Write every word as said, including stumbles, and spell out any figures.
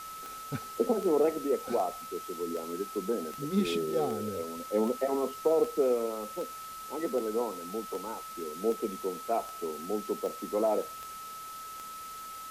È quasi un rugby acquatico, se vogliamo, hai detto bene. Micidiale. È, un, è, un, è uno sport eh, anche per le donne, molto maschio, molto di contatto, molto particolare.